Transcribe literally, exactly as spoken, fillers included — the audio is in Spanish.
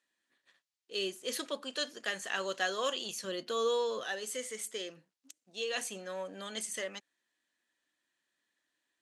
Es es un poquito cansa agotador y sobre todo a veces, este, llegas y no no necesariamente